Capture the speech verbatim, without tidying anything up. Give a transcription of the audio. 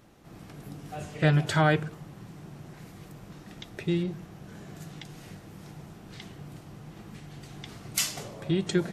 and type P P two P